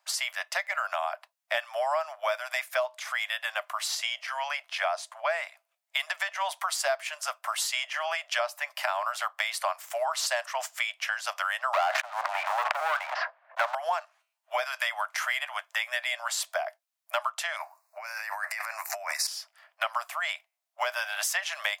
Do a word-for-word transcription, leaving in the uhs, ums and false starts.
received a ticket or not, and more on whether they felt treated in a procedurally just way. Individuals' perceptions of procedurally just encounters are based on four central features of their interaction with legal authorities. Number one, whether they were treated with dignity and respect. Number two, whether they were given voice. Number three, whether the decision-making